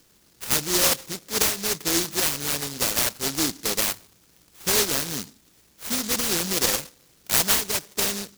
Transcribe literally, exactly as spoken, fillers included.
자기의 부끄러움을 보이지 아니하는 자가 복이 있도다. 그 영이 히브리 음으로 언어 같은